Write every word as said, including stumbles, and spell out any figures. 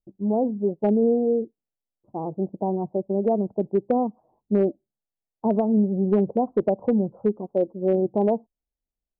moi, je n'ai jamais, enfin, je ne sais pas l'influence sur la guerre, donc peut-être j'ai tort, mais avoir une vision claire, c'est pas trop mon truc, en fait. J'ai tendance